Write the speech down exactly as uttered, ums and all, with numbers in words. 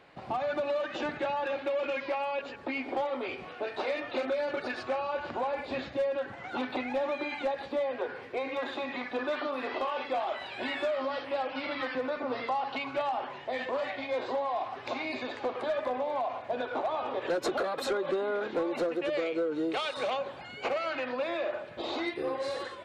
I am the Lord your God, have no other gods before me. The Ten Commandments is God's righteous standard. You can never meet that standard. In your sins, you deliberately defy God. You know right now, even you're deliberately mocking God and breaking His law. Jesus fulfilled the law and the prophets. That's a cops right there. Let me talk to the brother. God, turn and live. Seek the Lord.